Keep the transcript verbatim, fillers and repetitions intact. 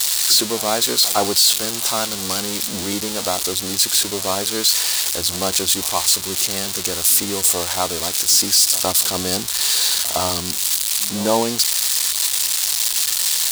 supervisors, I would spend time and money reading about those music supervisors as much as you possibly can to get a feel for how they like to see stuff come in. Um, knowing